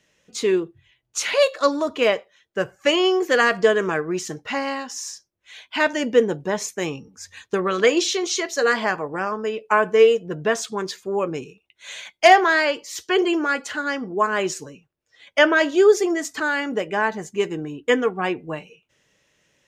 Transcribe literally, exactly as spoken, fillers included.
to take a look at the things that I've done in my recent past. Have they been the best things? The relationships that I have around me, are they the best ones for me? Am I spending my time wisely? Am I using this time that God has given me in the right way?